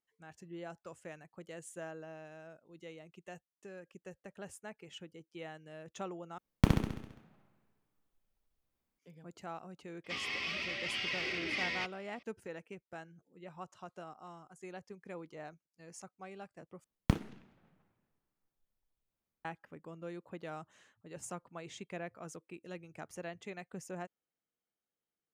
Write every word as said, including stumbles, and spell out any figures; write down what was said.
mert ugye attól félnek, hogy ezzel uh, ugye ilyen kitett, kitettek lesznek, és hogy egy ilyen uh, csalónak, igen. Hogyha, hogyha ők ezt, hogyha ők ezt felvállalják. Többféleképpen ugye hathat a, a, az életünkre, ugye szakmailag, tehát prof... vagy gondoljuk, hogy a, hogy a szakmai sikerek azok leginkább szerencsének köszönhetőek.